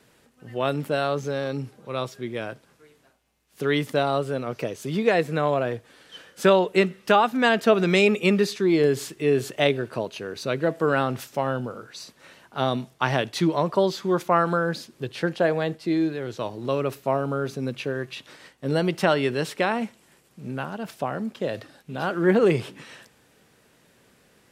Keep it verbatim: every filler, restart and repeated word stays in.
one thousand. What else we got? three thousand. Okay, so you guys know what I... So in Dauphin, Manitoba, the main industry is is agriculture. So I grew up around farmers. Um, I had two uncles who were farmers. The church I went to, there was a load of farmers in the church. And let me tell you, this guy, not a farm kid. Not really.